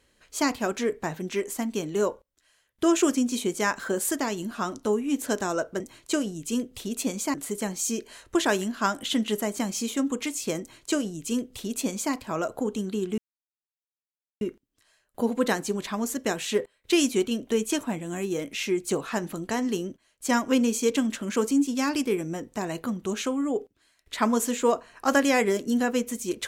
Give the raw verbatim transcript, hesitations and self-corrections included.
下调至 百分之三点六。多数经济学家和四大银行都预测到了本就已经提前下次降息，不少银行甚至在降息宣布之前就已经提前下调了固定利率。国库部长吉姆·查莫斯表示，这一决定对借款人而言是久旱逢甘霖，将为那些正承受经济压力的人们带来更多收入。查莫斯说，澳大利亚人应该为自己